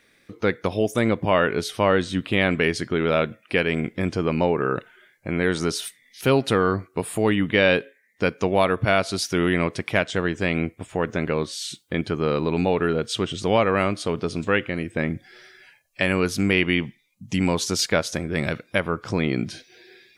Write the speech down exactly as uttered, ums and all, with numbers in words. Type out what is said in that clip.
like the whole thing apart as far as you can, basically, without getting into the motor. And there's this filter before you get that the water passes through, you know, to catch everything before it then goes into the little motor that swishes the water around so it doesn't break anything. And it was maybe the most disgusting thing I've ever cleaned.